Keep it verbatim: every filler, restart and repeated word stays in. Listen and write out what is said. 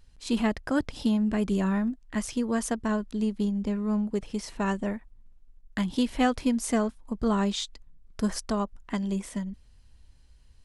She had caught him by the arm as he was about leaving the room with his father, and he felt himself obliged to stop and listen.